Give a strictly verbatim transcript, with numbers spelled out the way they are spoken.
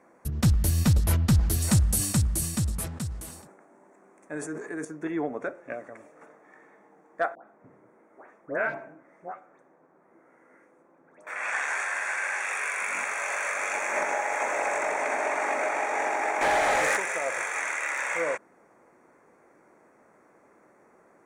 En dit is de, dit is de driehonderd, hè? Ja, kan. Ja. Ja. Ja. Ja.